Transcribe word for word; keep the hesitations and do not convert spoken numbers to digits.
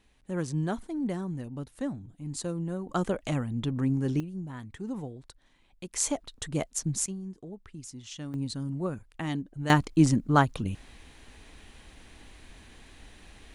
There is nothing down there but film, and so no other errand to bring the leading man to the vault except to get some scenes or pieces showing his own work, and that isn't likely.